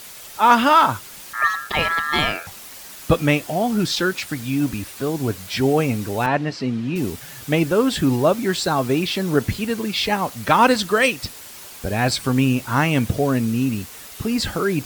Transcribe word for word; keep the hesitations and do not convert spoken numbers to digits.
Aha! But may all who search for you be filled with joy and gladness in you. May those who love your salvation repeatedly shout, God is great! But as for me, I am poor and needy. Please hurry